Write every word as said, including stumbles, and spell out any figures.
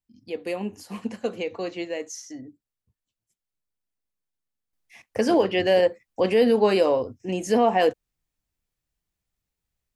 也不用说特别过去再吃。可是我觉得，我觉得如果有你之后还有